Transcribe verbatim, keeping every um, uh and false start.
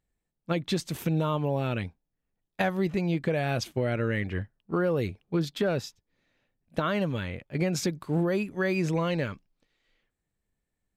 Like, just a phenomenal outing. Everything you could ask for out of Ranger. Really. Was just dynamite against a great Rays lineup.